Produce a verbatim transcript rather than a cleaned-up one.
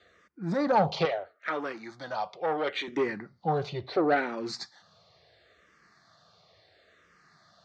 They don't care how late you've been up, or what you did, or if you caroused.